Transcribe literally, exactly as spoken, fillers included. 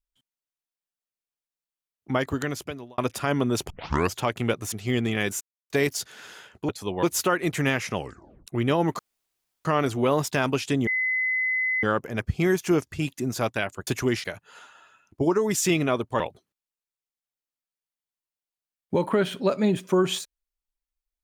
Mike, we're going to spend a lot of time on this podcast talking about this here in the United States, but to the world. Let's start international. We know Omicron is well established in Europe and appears to have peaked in South Africa situation. But what are we seeing in other parts of the world? Well, Chris, let me first